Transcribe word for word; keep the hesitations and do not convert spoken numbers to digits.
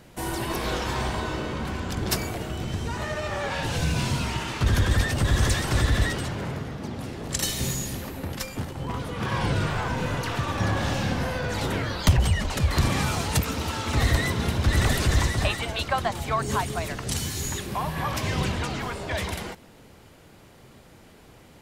Agent Miko, that's your TIE fighter. I'll cover you until you escape.